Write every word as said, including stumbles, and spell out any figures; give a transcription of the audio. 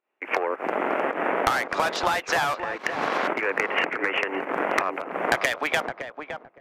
Four. Alright, clutch lights out. You gotta get this information. Okay, we got, okay, we got.